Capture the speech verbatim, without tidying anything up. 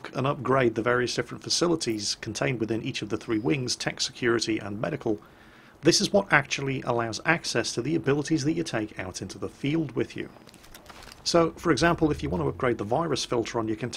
and upgrade the various different facilities contained within each of the three wings, tech, security and medical, this is what actually allows access to the abilities that you take out into the field with you. So, for example, if you want to upgrade the virus filter on your container,